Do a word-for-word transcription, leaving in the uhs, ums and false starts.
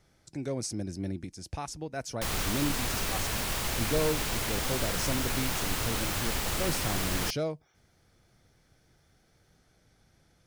You can go and submit as many beats as possible. That's right, as many beats as possible. You go, you get a hold out of some of the beats and you play them here for the first time on the show.